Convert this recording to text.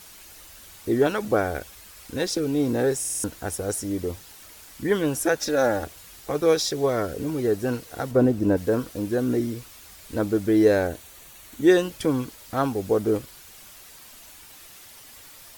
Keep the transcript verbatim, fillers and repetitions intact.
Ewia no ba na hye oni na asase yi do. Wi men sachira odo hyewa no mu yedzen aba na gina dam nzem yi na bebre ya yentum ambobodo.